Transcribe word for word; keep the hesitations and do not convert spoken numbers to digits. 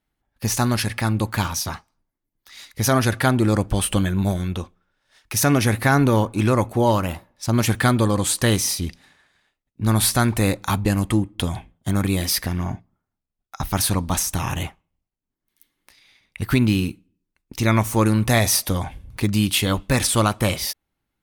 che stanno cercando casa, che stanno cercando il loro posto nel mondo, che stanno cercando il loro cuore, stanno cercando loro stessi, nonostante abbiano tutto e non riescano a farselo bastare. E quindi tirano fuori un testo che dice: ho perso la testa.